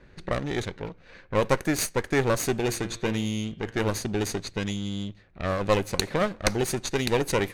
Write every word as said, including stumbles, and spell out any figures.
správně i řekl, no, tak, ty, tak ty hlasy byly sečtený, tak ty hlasy byly sečtený uh, velice rychle a byly sečtený velice rychle.